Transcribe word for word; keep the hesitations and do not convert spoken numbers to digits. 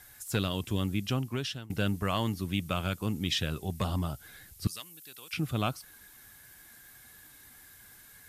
Bestsellerautoren wie John Grisham, Dan Brown sowie Barack und Michelle Obama. Zusammen mit der deutschen Verlags